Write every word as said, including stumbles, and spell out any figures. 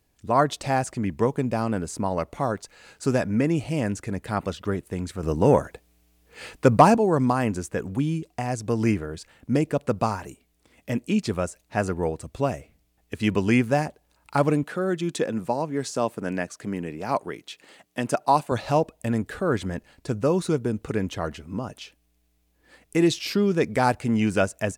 Large tasks can be broken down into smaller parts so that many hands can accomplish great things for the Lord. The Bible reminds us that we, as believers, make up the body, and each of us has a role to play. If you believe that, I would encourage you to involve yourself in the next community outreach and to offer help and encouragement to those who have been put in charge of much. It is true that God can use us as